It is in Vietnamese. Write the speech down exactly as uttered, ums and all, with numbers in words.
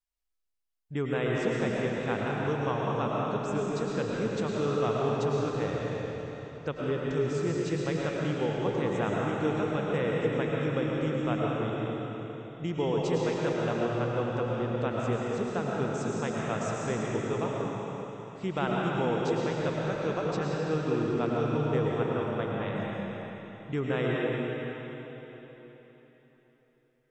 Điều này giúp cải thiện khả năng bơm máu và cung cấp dưỡng chất cần thiết cho cơ và mô trong cơ thể. Tập luyện thường xuyên trên máy tập đi bộ có thể giảm nguy cơ các vấn đề tim mạch như bệnh tim và đột quỵ. Đi bộ trên máy tập là một hoạt động tập luyện toàn diện giúp tăng cường sức mạnh và sức bền của cơ bắp. Khi bạn đi bộ trên máy tập, các cơ bắp chân, cơ đùi và cơ mông đều hoạt động mạnh mẽ. Điều này